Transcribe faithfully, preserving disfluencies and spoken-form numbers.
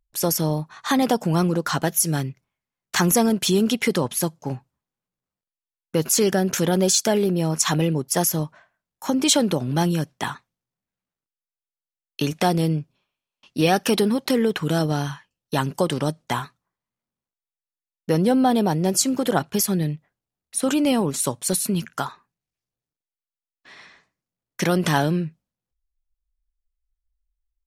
없어서 하네다 공항으로 가봤지만 당장은 비행기표도 없었고 며칠간 불안에 시달리며 잠을 못 자서 컨디션도 엉망이었다. 일단은 예약해둔 호텔로 돌아와 양껏 울었다. 몇 년 만에 만난 친구들 앞에서는 소리내어 울 수 없었으니까. 그런 다음